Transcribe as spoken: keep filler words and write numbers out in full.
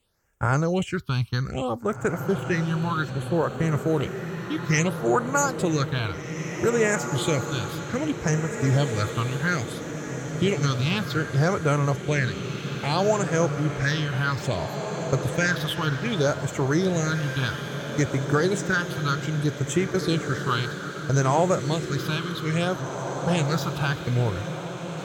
I know what you're thinking. Oh, I've looked at a fifteen-year mortgage before. I can't afford it. You can't afford not to look at it. Really ask yourself this. How many payments do you have left on your house? If you don't know the answer, you haven't done enough planning. I want to help you pay your house off. But the fastest way to do that is to realign your debt. Get the greatest tax deduction, get the cheapest interest rate, and then all that monthly savings we have, man, let's attack the mortgage.